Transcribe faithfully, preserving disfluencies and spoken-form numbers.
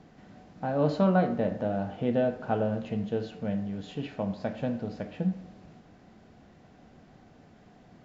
I also like that the header colour changes when you switch from section to section